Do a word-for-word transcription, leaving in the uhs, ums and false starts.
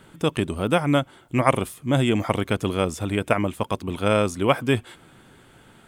ننتقدها. دعنا نعرف ما هي محركات الغاز، هل هي تعمل فقط بالغاز لوحده؟